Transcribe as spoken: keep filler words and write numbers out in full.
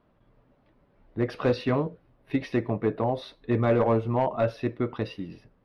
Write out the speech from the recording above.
L'expression « fixe les compétences » est malheureusement assez peu précise.